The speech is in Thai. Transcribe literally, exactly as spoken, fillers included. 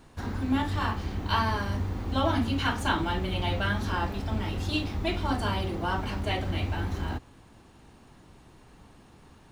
ขอบคุณมากค่ะระหว่างที่พักสามวันเป็นยังไงบ้างคะมีตรงไหนที่ไม่พอใจหรือว่าประทับใจตรงไหนบ้างคะ